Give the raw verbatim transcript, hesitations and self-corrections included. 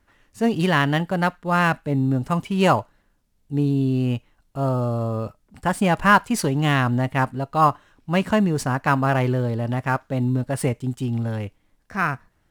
ซึ่งอิหร่านนั้นก็นับว่าเป็นเมืองท่องเที่ยวมีเอ่อทัศนียภาพที่สวยงามนะครับแล้วก็ไม่ค่อยมีอุตสาหกรรมอะไรเลยแล้วนะครับเป็นเมืองเกษตรจริงๆเลยค่ะ